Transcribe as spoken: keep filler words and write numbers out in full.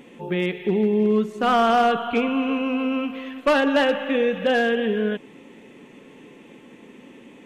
बेऊ साकिन फलक दर